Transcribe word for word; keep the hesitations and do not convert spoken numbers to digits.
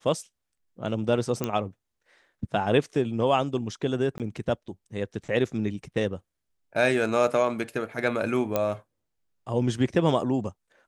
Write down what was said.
فصل. انا مدرس اصلا عربي، فعرفت ان هو عنده المشكله ديت من كتابته، هي بتتعرف من الكتابه. ايوه، ان هو طبعا بيكتب الحاجه مقلوبه. اه. هو مش بيكتبها مقلوبه،